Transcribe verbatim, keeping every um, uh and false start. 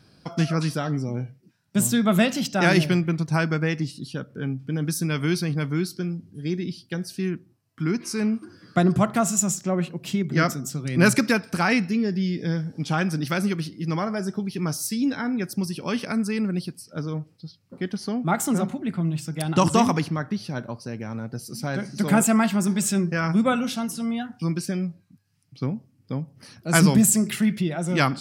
nicht, was ich sagen soll. Bist du überwältigt, Daniel? Ja, ich bin, bin total überwältigt. Ich hab, bin ein bisschen nervös. Wenn ich nervös bin, rede ich ganz viel Blödsinn. Bei einem Podcast ist das, glaube ich, okay, Blödsinn ja. zu reden. Na, es gibt ja drei Dinge, die äh, entscheidend sind. Ich weiß nicht, ob ich, ich normalerweise gucke ich immer Scene an. Jetzt muss ich euch ansehen, wenn ich jetzt, also, das, geht das so? Magst du unser ja. Publikum nicht so gerne Doch, ansehen? Doch, aber ich mag dich halt auch sehr gerne. Das ist halt du, du so, kannst ja manchmal so ein bisschen ja, rüberluschern zu mir. So ein bisschen, so, so. Das ist also, ein bisschen creepy. Also, ja.